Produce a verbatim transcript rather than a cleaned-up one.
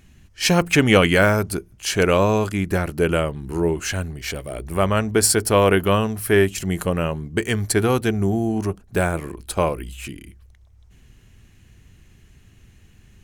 شب که می آید چراغی در دلم روشن می شود و من به ستارگان فکر می کنم، به امتداد نور در تاریکی.